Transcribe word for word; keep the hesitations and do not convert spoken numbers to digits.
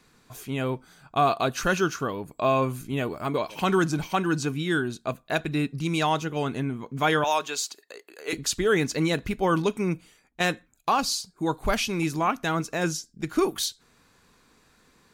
you know, uh, a treasure trove of, you know, hundreds and hundreds of years of epidemiological and, and virologist experience. And yet people are looking at us who are questioning these lockdowns as the kooks.